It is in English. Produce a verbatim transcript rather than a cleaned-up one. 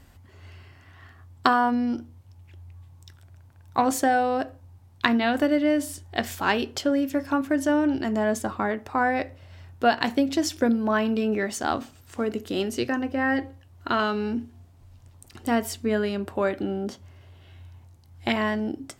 Um, also, I know that it is a fight to leave your comfort zone, and that is the hard part, but I think just reminding yourself for the gains you're gonna get, um, that's really important. And